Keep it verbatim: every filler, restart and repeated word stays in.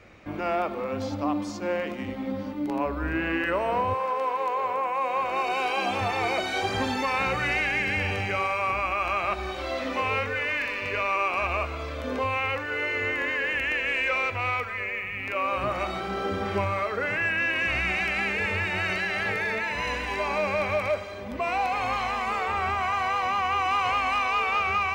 Never stop saying Maria, Maria, Maria, Maria, Maria, Maria, Maria.